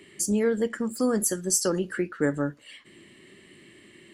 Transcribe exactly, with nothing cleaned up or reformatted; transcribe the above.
It is near the confluence of the Stony Creek River.